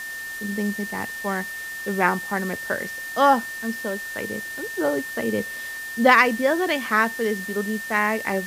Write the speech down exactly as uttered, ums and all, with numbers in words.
and things like that for the round part of my purse. Oh, I'm so excited. I'm so excited. The idea that I have for this Beetlejuice bag, I've